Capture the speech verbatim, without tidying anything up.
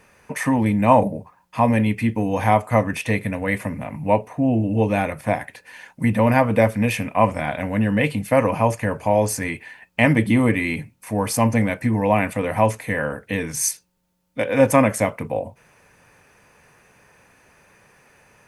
Truly know how many people will have coverage taken away from them. What pool will that affect? We don't have a definition of that. And when you're making federal healthcare policy, ambiguity for something that people rely on for their healthcare is that's unacceptable.